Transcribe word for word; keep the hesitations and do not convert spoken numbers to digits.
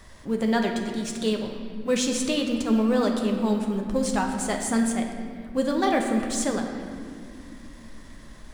with another to the east gable, where she stayed until Marilla came home from the post office at sunset with a letter from Priscilla.